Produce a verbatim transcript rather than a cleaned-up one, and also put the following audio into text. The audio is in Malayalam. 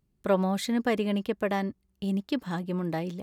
പ്രൊമോഷന് പരിഗണിക്കപ്പെടാൻ എനിക്ക് ഭാഗ്യമുണ്ടായില്ല.